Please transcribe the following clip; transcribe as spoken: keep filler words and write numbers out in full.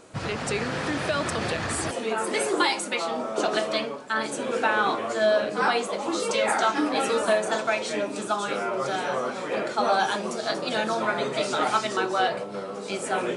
Lifting through felt objects. So this is my exhibition, Shoplifting, and it's all about the, the ways that we steal stuff. It's also a celebration of design and, uh, and colour, and uh, you know, an on-running thing that I have in my work is um,